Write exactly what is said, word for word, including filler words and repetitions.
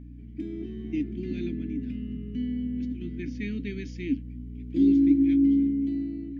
de toda la humanidad. Nuestro deseo debe ser que todos tengamos